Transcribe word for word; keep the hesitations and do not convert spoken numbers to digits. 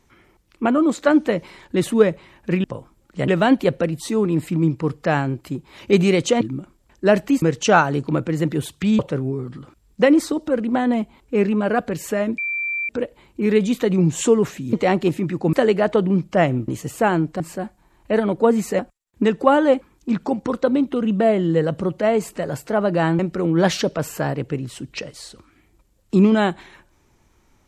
Ma nonostante le sue rilevanti apparizioni in film importanti e di recente l'artista commerciali come per esempio Waterworld, Dennis Hopper rimane e rimarrà per sempre il regista di un solo film, anche in film più commerciali, legato ad un tempo, anni sessanta, erano quasi sei, nel quale il comportamento ribelle, la protesta e la stravaganza sempre un lasciapassare per il successo. In una